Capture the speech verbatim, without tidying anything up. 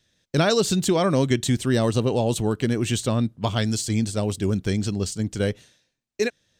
And I listened to, I don't know, a good two, three hours of it while I was working. It was just on behind the scenes and I was doing things and listening today. And it,